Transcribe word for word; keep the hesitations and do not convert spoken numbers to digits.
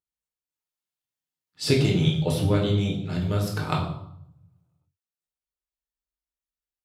席にお座りになりますか？